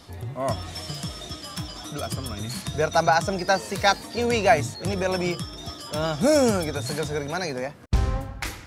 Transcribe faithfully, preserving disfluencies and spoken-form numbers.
Oh. Aduh, asam loh ini. Biar tambah asam kita sikat kiwi guys. Ini biar lebih uh, huh, gitu, seger-seger gimana gitu ya.